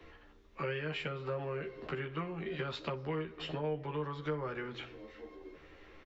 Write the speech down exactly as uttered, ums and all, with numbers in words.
А я сейчас домой приду, я с тобой снова буду разговаривать.